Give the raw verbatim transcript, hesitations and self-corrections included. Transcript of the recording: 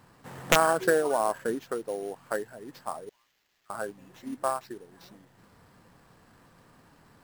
家姐話翡翠道係喺柴灣，但係唔知巴士路線。